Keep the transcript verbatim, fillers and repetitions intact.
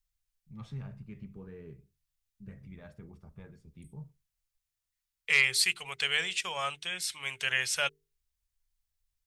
No sé a ti qué tipo de, de actividades te gusta hacer de este tipo. Eh, sí, como te había dicho antes, me interesa